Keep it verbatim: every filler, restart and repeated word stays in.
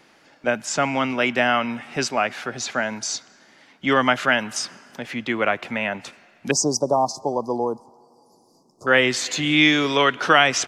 that someone lay down his life for his friends. You are my friends if you do what I command. This is the gospel of the Lord. Praise to you, Lord Christ.